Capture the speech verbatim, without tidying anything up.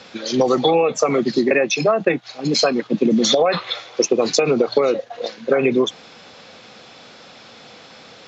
Новый год, самые такие горячие даты, они сами хотели бы сдавать, потому что там цены доходят в районе двух